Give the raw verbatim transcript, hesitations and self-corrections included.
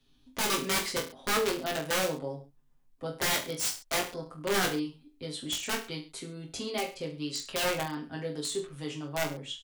that it makes it wholly unavailable, but that its applicability is restricted to routine activities carried on under the supervision of others.